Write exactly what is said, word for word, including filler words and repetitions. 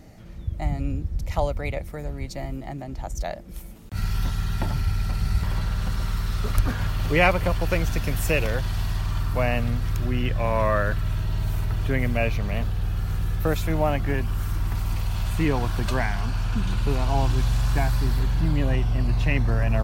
and calibrate it for the region and then test it. We have a couple things to consider when we are doing a measurement. First, we want a good feel with the ground, mm-hmm. so that all of the gases accumulate in the chamber and are